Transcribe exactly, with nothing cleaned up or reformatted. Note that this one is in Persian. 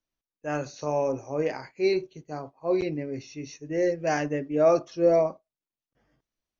در سالهای اخیر کتابهای نوشته شده و ادبیات را